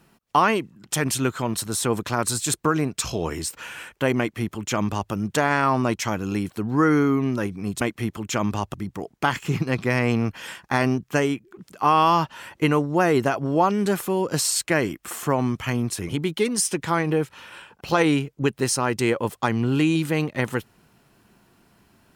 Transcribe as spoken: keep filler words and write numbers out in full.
I tend to look onto the silver clouds as just brilliant toys. They make people jump up and down, they try to leave the room, they need to make people jump up and be brought back in again, and they are, in a way, that wonderful escape from painting. He begins to kind of play with this idea of I'm leaving everything